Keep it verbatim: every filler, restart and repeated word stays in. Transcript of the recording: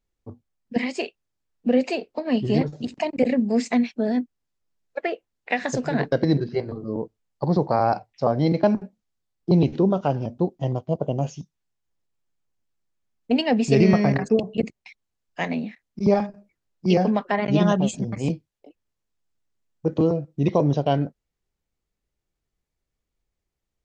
Berarti, berarti, oh my Jadi God, ikan direbus aneh banget. Tapi kakak suka tapi, nggak? tapi dibersihin dulu. Aku suka, soalnya ini kan ini tuh makannya tuh enaknya pakai nasi. Ini ngabisin Jadi makannya nasi tuh gitu makanannya. iya, iya. Tipe makanan Jadi yang makan ngabisin ini nasi. betul. Jadi kalau misalkan